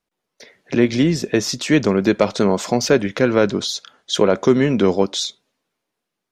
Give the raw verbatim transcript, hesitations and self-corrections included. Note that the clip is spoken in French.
L'église est située dans le département français du Calvados, sur la commune de Rots.